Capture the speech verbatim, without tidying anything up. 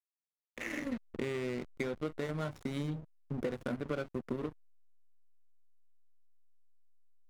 Eh, ¿Qué otro tema así interesante para el futuro?